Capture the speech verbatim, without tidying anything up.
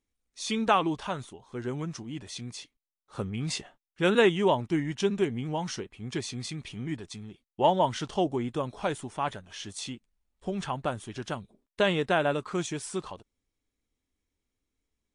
新大陆探索和人文主义的兴起。很明显，人类以往对于针对冥王水平这行星频率的经历，往往是透过一段快速发展的时期，通常伴随着战鼓，但也带来了科学思考的